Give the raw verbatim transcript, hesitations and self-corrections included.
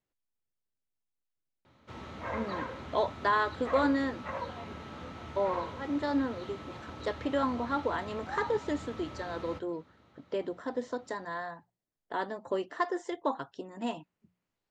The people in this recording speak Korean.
음. 어 나 그거는 어 환전은 우리 그냥 각자 필요한 거 하고 아니면 카드 쓸 수도 있잖아. 너도 그때도 카드 썼잖아. 나는 거의 카드 쓸 것 같기는 해.